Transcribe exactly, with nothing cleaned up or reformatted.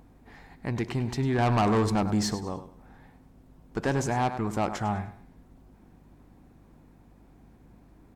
and to continue to have my lows not be so low. But that doesn't happen without trying.